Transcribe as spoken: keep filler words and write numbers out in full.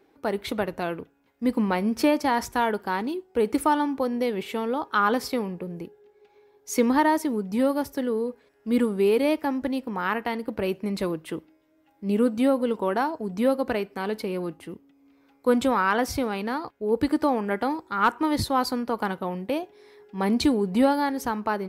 పరీక్ష పెడతాడు. మీకు మంచే చేస్తాడు, కానీ ప్రతిఫలం పొందే విషయంలో ఆలస్యం ఉంటుంది. సింహరాశి ఉద్యోగస్తులు మీరు వేరే కంపెనీకి మారటానికి ప్రయత్నించవచ్చు. నిరుద్యోగులు కూడా ఉద్యోగ ప్రయత్నాలు చేయవచ్చు. కొంచెం ఆలస్యమైనా ఓపికతో ఉండటం, ఆత్మవిశ్వాసంతో కనుక ఉంటే మంచి ఉద్యోగాన్ని సంపాదించే